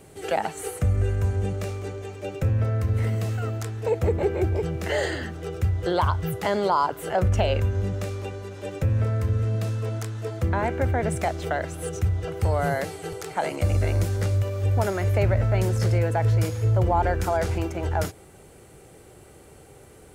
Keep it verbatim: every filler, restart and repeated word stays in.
dress. Lots and lots of tape. I prefer to sketch first before cutting anything. One of my favorite things to do is actually the watercolor painting of